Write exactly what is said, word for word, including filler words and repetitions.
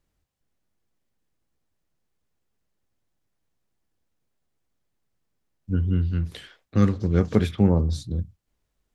うんうんうん。なるほど。やっぱりそうなんですね。